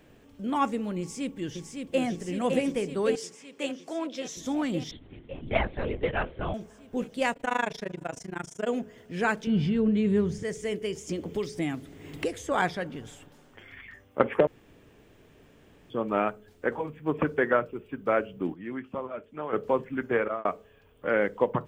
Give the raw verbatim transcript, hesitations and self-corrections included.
Nove municípios, entre noventa e dois, têm condições dessa liberação, porque a taxa de vacinação já atingiu o nível de sessenta e cinco por cento. O que, que o senhor acha disso? Vai ficar... É como se você pegasse a cidade do Rio e falasse, não, eu posso liberar é, Copacabana.